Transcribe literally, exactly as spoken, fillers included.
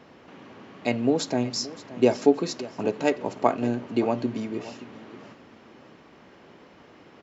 and most times they are focused on the type of partner they want to be with